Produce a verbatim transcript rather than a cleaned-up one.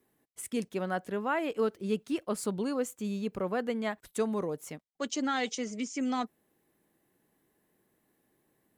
Скільки вона триває і от які особливості її проведення в цьому році? Починаючи з вісімнадцятого